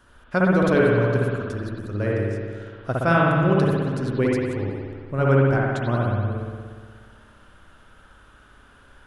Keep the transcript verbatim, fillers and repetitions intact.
Having got over my difficulties with the ladies, I found more difficulties waiting for me when I went back to my own room.